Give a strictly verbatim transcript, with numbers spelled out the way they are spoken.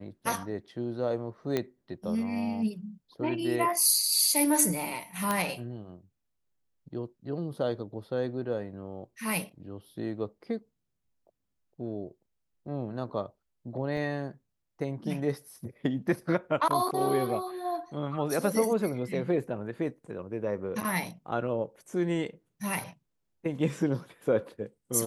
にてんあ、で、駐在も増えてうーたん、な。いっそぱいいらっれで、しゃいますね。はい。うん、よ、よんさいかごさいぐらいのはい。女性が結構、うん、なんかごねん転はい。勤ですって言ってたかあら、そういえば。あ、うん、もうやっぱり総そうです合職の女性が増ね。えてたので、増えてたので、だいぶ。はい。あの、普通にはい。転勤するので、そうやって。うん